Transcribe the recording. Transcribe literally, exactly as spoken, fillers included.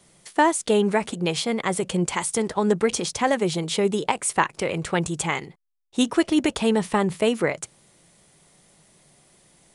First gained recognition as a contestant on the British television show The X Factor in twenty ten. He quickly became a fan favorite,